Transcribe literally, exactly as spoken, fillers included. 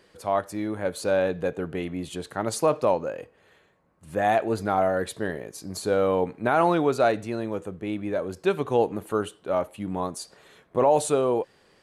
talked to have said that their babies just kind of slept all day. That was not our experience. And so not only was I dealing with a baby that was difficult in the first uh, few months, but also